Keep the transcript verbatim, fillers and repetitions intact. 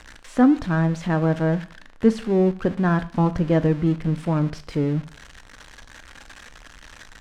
Sometimes, however, this rule could not altogether be conformed to.